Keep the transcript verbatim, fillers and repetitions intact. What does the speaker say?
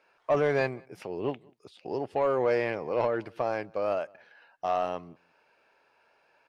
other than it's a little it's a little far away and a little hard to find, but um,